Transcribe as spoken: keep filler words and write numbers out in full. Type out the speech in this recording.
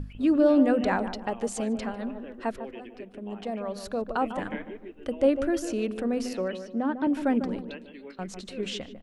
You will, no doubt, at the same time, have reflected from the general scope of them, that they proceed from a source not unfriendly to the Constitution.